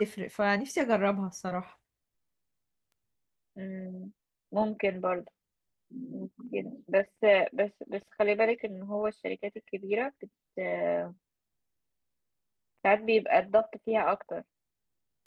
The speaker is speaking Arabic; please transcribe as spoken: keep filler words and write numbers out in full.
تفرق، فنفسي اجربها الصراحة. مم، ممكن برضه. ممكن، بس بس بس خلي بالك ان هو الشركات الكبيرة بت... ساعات بيبقى الضغط فيها اكتر.